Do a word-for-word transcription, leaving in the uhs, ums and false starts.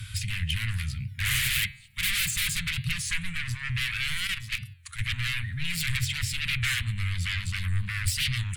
investigative journalism. And I was like, whenever I saw somebody post something that was a little bit, I was like, click on the read your history, see what they've done, and there was always like a number seven.